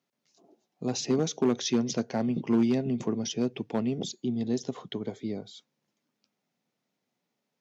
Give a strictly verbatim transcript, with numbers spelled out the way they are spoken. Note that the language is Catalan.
Les seves col·leccions de camp incloïen informació de topònims i milers de fotografies.